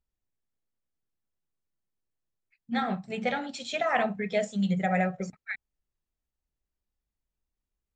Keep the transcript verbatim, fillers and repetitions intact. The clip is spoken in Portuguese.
Não, literalmente tiraram, porque assim, ele trabalhava por